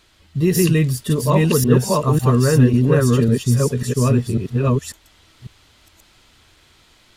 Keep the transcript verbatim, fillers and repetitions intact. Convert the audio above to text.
This leads to awkwardness after Randy questions his sexuality.